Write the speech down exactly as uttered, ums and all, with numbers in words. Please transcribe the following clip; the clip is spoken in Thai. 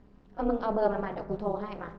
ก็มึงเอาเบอร์มันมาเดี๋ยวกูโทรให้มา